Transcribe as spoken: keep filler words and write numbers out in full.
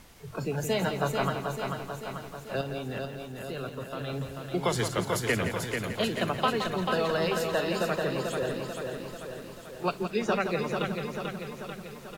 Siinä seinän takana. Siellä tota niin... Kuka siis katkaisi kenen? Ei tämä pariskunta, jolle ei sitä lisärakennuksia. Lisärakennuksia.